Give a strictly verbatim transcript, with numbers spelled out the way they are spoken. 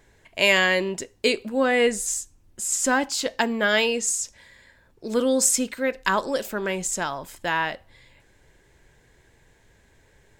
And it was such a nice little secret outlet for myself that